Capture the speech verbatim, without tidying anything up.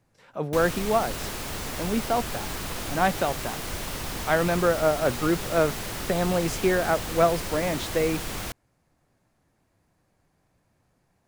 of where he was. And we felt that, and I felt that. I remember a, a group of families here at Wells Branch, they